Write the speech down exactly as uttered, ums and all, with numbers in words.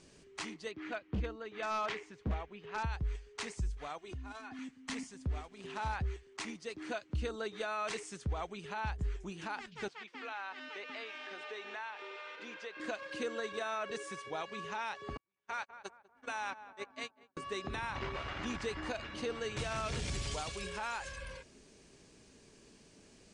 D J Cut Killer, y'all, this is why we hot. This is why we hot. This is why we hot. D J Cut Killer, y'all, this is why we hot. We hot cause we fly, they ain't cause they not. D J Cut Killer, y'all, this is why we hot. Hot cause we fly, they ain't cause they not. D J Cut Killer, y'all, this is why we hot.